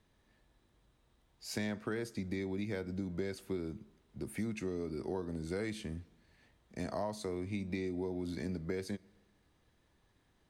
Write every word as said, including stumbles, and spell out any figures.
Sam Presti did what he had to do best for the future of the organization, and also he did what was in the best interest.